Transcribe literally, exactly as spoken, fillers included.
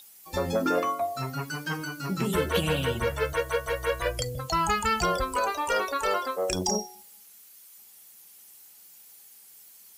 Be a game.